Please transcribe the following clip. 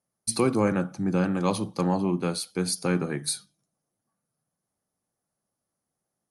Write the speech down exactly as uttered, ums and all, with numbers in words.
Viis toiduainet, mida enne kasutama asudes pesta ei tohiks.